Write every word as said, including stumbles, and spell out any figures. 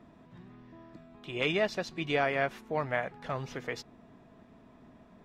The A S S P D I F format comes with a